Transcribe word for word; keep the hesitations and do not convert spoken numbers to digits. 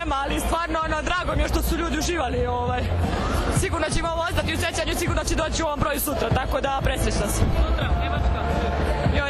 Ali stvarno, ono, drago mi je što su ljudi uživali, ovaj. Sigurno ćemo ovo ostati u sjećanju, sigurno će doći u ovom broju sutra, tako da presrećna sam. Sutra, Nemačka.